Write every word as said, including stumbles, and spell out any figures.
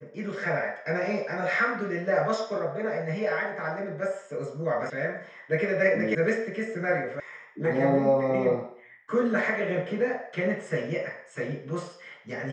ايده اتخلعت. انا ايه، انا الحمد لله بشكر ربنا ان هي قعدت اتعلمت بس اسبوع بس، فاهم؟ ده كده ده ده كده بيست كيس سيناريو. لا لكن لا انت لا ايه، لا. كل حاجه غير كده كانت سيئه سيئه. بص يعني